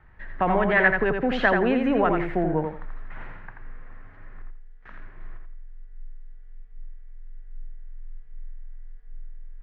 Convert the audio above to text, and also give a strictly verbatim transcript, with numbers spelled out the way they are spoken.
pamoja na kuepusha wizi wa mifugo.